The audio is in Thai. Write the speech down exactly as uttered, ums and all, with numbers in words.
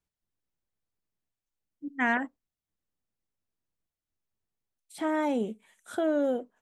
นะ ใช่ คือ